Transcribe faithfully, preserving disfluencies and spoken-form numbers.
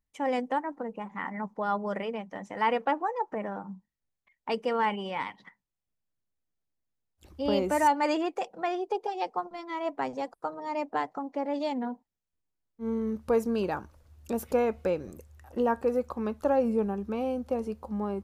Cholentona porque, ajá, no puedo aburrir, entonces la arepa es buena, pero hay que variar. Y, Pues pero me dijiste, me dijiste que ya comen arepa, ya comen arepa con qué relleno. Mm, pues mira, es que depende. La que se come tradicionalmente, así como de